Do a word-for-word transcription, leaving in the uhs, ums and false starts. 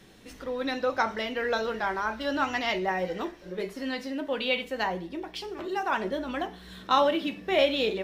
സ്ക്രൂവിന് എന്തോ കംപ്ലൈന്റ് ഉള്ളത് കൊണ്ടാണ്. ആദ്യമൊന്നും അങ്ങനെ അല്ലായിരുന്നു. വെച്ചിരുന്ന് വെച്ചിരുന്ന് പൊടിയടിച്ചതായിരിക്കും. പക്ഷെ നല്ലതാണ് ഇത്. നമ്മൾ ആ ഒരു ഹിപ്പ് ഏരിയയില്ലേ